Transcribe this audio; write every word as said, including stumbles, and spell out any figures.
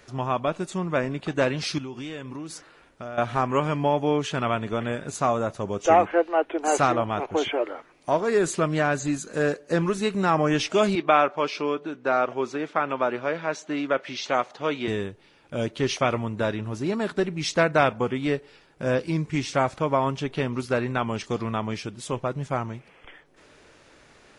محبتتون و اینی که در این شلوغی امروز همراه ما و شنوندگان سعادت آباد شدید. در خدمتتون هستم. سلامت باشید. خوشحالم. آقای اسلامی عزیز، امروز یک نمایشگاهی برپا شد در حوزه فناوری‌های هسته‌ای و پیشرفت‌های کشورمون در این حوزه. یه مقداری بیشتر درباره این پیشرفت‌ها و آنچه که امروز در این نمایشگاه رونمایی شده صحبت می‌فرمایید؟